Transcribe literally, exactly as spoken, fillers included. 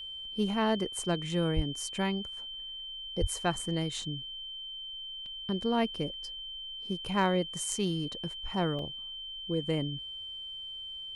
He had its luxuriant strength, its fascination. And like it, he carried the seed of peril within.